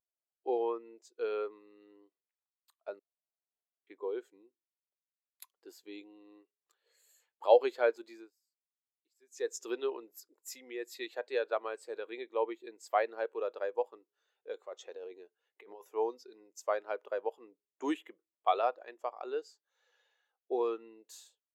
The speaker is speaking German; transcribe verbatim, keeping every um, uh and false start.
und, ähm, an gegolfen. Deswegen brauche ich halt so dieses, ich sitze jetzt drinne und ziehe mir jetzt hier, ich hatte ja damals Herr der Ringe, glaube ich, in zweieinhalb oder drei Wochen, äh, Quatsch, Herr der Ringe, Game of Thrones in zweieinhalb, drei Wochen durchgeballert, einfach alles. Und